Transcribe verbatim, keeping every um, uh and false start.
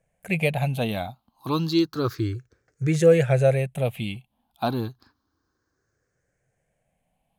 cricket हानजाया Ranji trophy, Vijay Hazare trophy आरो